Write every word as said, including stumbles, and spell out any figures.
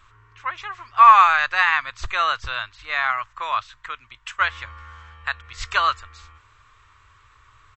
Treasure from... Oh, damn, it's skeletons. Yeah, of course. It couldn't be treasure. It had to be skeletons.